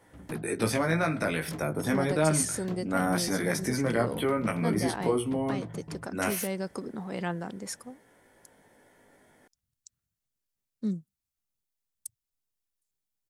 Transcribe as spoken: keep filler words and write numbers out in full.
Ε, το θέμα δεν ήταν τα λεφτά. Το θέμα ήταν να συνεργαστείς με κάποιον, να γνωρίσεις κόσμο. Να...